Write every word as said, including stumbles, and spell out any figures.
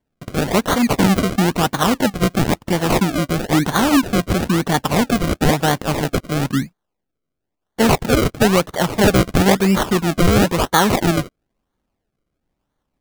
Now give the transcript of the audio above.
Der Rückstand zwanzig Meter breite Brücke abgerissen und durch ein dreiundvierzig Meter breites Bauwerk ersetzt werden. Das Brückenprojekt erfordert allerdings für die Dauer des Baus eine